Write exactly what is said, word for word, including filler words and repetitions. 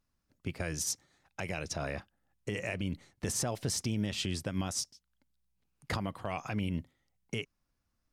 because I got to tell you, I mean, the self-esteem issues that must come across. I mean, it